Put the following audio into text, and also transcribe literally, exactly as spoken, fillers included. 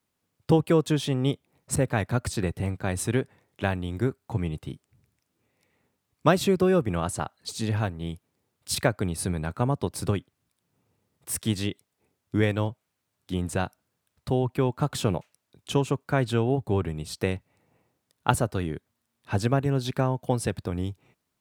東京を中心に世界各地で展開するランニングコミュニティ。毎週土曜日の朝しちじはんに近くに住む仲間と集い、築地、上野、銀座、東京各所の朝食会場をゴールにして、朝という始まりの時間をコンセプトに